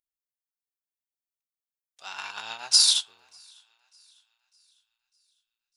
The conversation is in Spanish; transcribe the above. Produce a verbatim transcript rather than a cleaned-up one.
Paso.